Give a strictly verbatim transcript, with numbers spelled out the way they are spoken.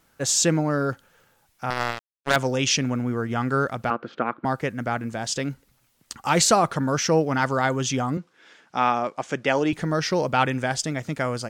a similar uh, revelation when we were younger about the stock market and about investing. I saw a commercial whenever I was young, uh, a Fidelity commercial about investing. I think I was like